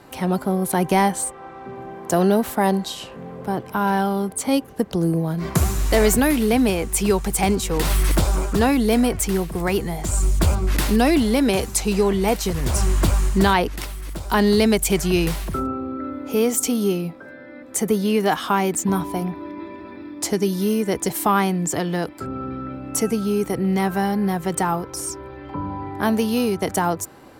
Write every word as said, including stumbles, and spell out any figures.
Chemicals, I guess. Don't know French, but I'll take the blue one. There is no limit to your potential. No limit to your greatness. No limit to your legend. Nike, unlimited you. Here's to you, to the you that hides nothing, to the you that defines a look, to the you that never, never doubts, and the you that doubts